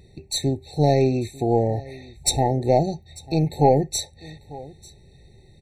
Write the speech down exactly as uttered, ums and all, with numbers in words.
to play for Tonga in court.